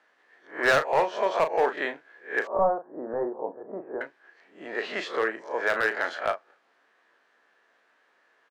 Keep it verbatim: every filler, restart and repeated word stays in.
We are also supporting a first email competition in the history of the Americans Hub.